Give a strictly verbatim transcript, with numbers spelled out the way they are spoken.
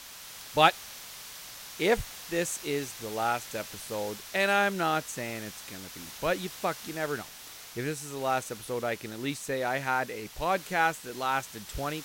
But if this is the last episode, and I'm not saying it's going to be, but you fuck, you never know. If this is the last episode, I can at least say I had a podcast that lasted twenty